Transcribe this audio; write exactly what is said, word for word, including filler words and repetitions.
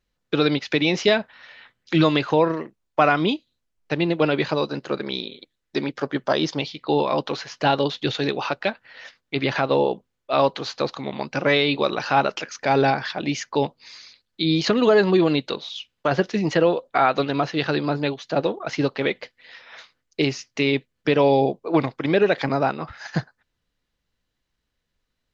pero de mi experiencia, lo mejor para mí, también, bueno, he viajado dentro de mi, de mi propio país, México, a otros estados. Yo soy de Oaxaca. He viajado a otros estados como Monterrey, Guadalajara, Tlaxcala, Jalisco, y son lugares muy bonitos. Para serte sincero, a donde más he viajado y más me ha gustado ha sido Quebec. Este, pero bueno, primero era Canadá, ¿no?